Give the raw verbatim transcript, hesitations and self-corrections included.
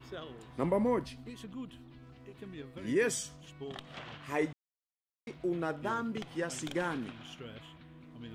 Namba moja, Yesu haijui una dhambi kiasi gani